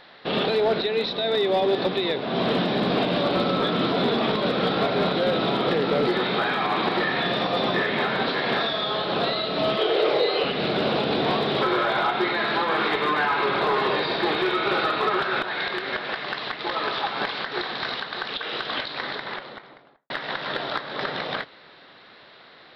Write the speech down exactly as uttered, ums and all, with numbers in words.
Tell you what, Jerry, stay where you are, we'll come to you. There he goes.